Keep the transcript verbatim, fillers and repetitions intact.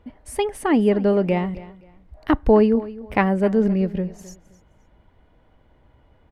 sem sair do lugar. Apoio Casa dos Livros.